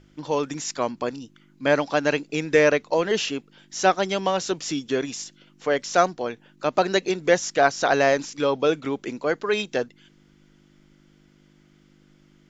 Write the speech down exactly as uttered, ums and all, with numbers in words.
holdings company. Meron ka na ring indirect ownership sa kanyang mga subsidiaries. For example, kapag nag-invest ka sa Alliance Global Group Incorporated,